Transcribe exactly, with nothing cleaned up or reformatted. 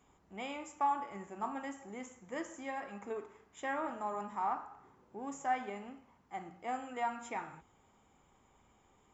Names found in the nominees' list this year include Cheryl Noronha, Wu Tsai Yen, and Ng Liang Chiang.